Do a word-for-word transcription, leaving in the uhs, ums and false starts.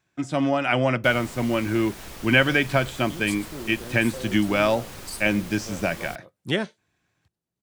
on someone, I want to bet on someone who, whenever they touch something, it tends to do well, and this is that guy. Yeah.